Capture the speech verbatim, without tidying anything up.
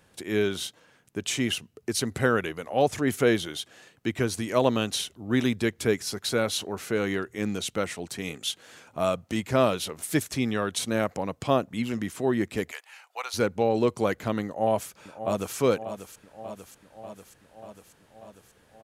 is the Chiefs. It's imperative in all three phases because the elements really dictate success or failure in the special teams. Uh, because of a fifteen-yard snap on a punt, even before you kick it, what does that ball look like coming off uh, the foot?